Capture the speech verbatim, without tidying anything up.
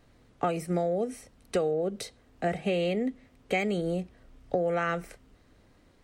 Oedd modd dod yr hen geni olaf.